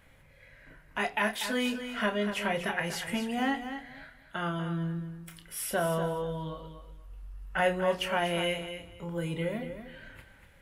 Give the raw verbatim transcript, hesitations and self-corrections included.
I actually haven't tried the ice cream yet, um, so I will try it later.